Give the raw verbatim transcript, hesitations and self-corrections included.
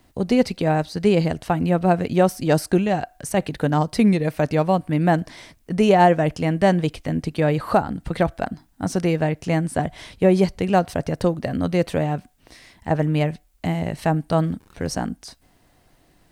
Och det tycker jag alltså, det är helt fint. Jag, behöver, jag, jag skulle säkert kunna ha tyngre för att jag har vant mig, men det är verkligen, den vikten tycker jag är skön på kroppen. Alltså det är verkligen så här, jag är jätteglad för att jag tog den, och det tror jag är väl mer eh, femton procent.